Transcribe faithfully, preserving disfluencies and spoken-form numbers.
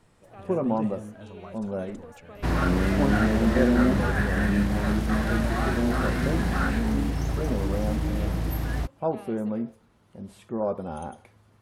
Put them on the on the. Bring it around. Hold firmly and scribe an arc.